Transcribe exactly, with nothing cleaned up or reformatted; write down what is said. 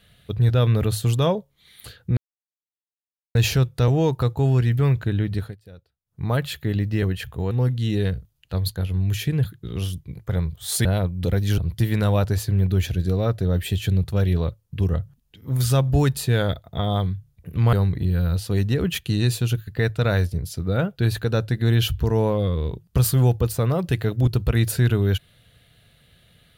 Вот недавно рассуждал насчет того, какого ребенка люди хотят. Мальчика или девочку. Вот многие, там, скажем, мужчины прям сын, да, родишь, ты виновата, если мне дочь родила, ты вообще что натворила, дура. В заботе о моем и о своей девочке есть уже какая-то разница, да? То есть, когда ты говоришь про, про своего пацана, ты как будто проецируешь